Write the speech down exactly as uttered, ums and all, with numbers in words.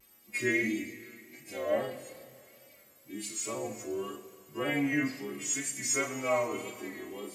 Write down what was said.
Okay, guitar, here's the song for it. Brand new for sixty-seven dollars, I think it was.